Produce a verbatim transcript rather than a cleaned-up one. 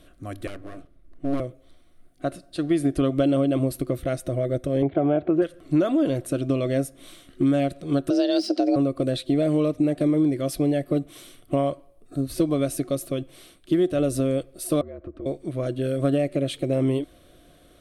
Nagyjából. Na. Hát csak bízni tudok benne, hogy nem hoztuk a frászt a hallgatóinkra, mert azért nem olyan egyszerű dolog ez, mert, mert az egy összetett gondolkodás kíván, holott nekem meg mindig azt mondják, hogy ha szóba vesszük azt, hogy kivitelező szolgáltató vagy, vagy elkereskedelmi